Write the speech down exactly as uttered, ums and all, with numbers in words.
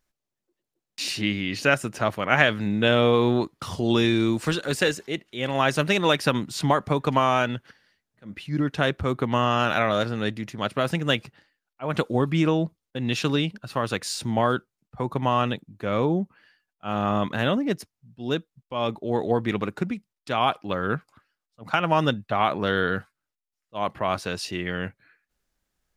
Jeez, that's a tough one. I have no clue. First, it says it analyzed. I'm thinking of like some smart Pokemon, computer type Pokemon. I don't know. That doesn't really do too much. But I was thinking like I went to Orbeetle initially as far as like smart Pokemon go. Um, and I don't think it's Blipbug or Orbeetle, but it could be Dottler. I'm kind of on the Dottler thought process here.